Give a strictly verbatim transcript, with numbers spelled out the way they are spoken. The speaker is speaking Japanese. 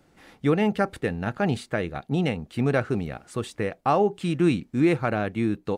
よねんキャプテン中西大我、にねん木村文也、そして青木瑠郁、上原龍斗、